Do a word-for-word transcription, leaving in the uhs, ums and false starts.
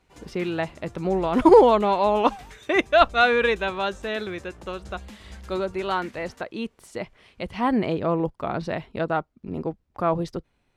sille, että mulla on huono olo. Ja mä yritän vaan selvitä tuosta koko tilanteesta itse. Että hän ei ollutkaan se, jota niin kuin kauhistutti